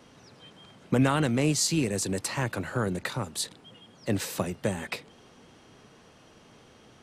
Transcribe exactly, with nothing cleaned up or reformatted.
Manana may see it as an attack on her and the cubs, and fight back.